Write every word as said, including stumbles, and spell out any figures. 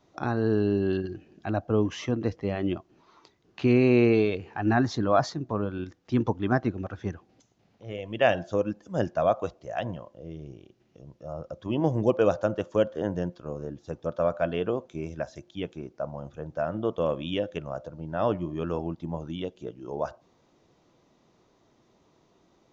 al, a la producción de este año. ¿Qué análisis lo hacen por el tiempo climático, me refiero? Eh, mirá, sobre el tema del tabaco este año, eh, tuvimos un golpe bastante fuerte dentro del sector tabacalero, que es la sequía que estamos enfrentando todavía, que no ha terminado, llovió los últimos días, que ayudó bastante.